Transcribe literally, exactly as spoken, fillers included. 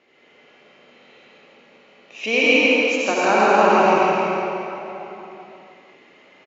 фильм стакан воды.